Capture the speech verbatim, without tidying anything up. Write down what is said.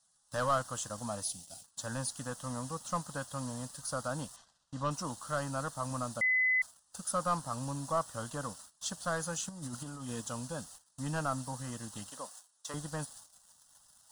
대화할 것이라고 말했습니다. 젤렌스키 대통령도 트럼프 대통령의 특사단이 이번 주 우크라이나를 방문한다. 특사단 방문과 별개로 십사에서 십육일로 예정된 유엔 안보회의를 계기로 제이디 벤스